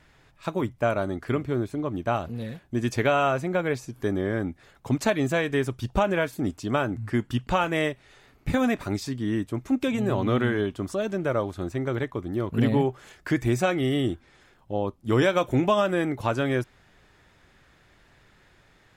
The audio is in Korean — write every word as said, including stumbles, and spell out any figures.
하고 있다라는 그런 표현을 쓴 겁니다. 네. 근데 이제 제가 생각을 했을 때는 검찰 인사에 대해서 비판을 할 수는 있지만 음. 그 비판의 표현의 방식이 좀 품격 있는 음. 언어를 좀 써야 된다라고 저는 생각을 했거든요. 그리고 네. 그 대상이 어, 여야가 공방하는 과정에서